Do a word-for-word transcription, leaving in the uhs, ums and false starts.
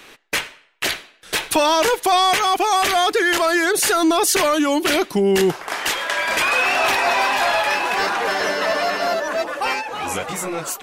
Fara, fara, fara, du var ju känna så jag veku. Записано